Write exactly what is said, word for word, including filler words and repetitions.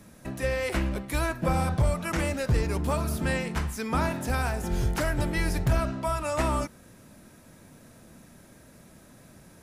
Day, a goodbye, bouldering a little Postmates and Mai Tais. Turn the music up on a long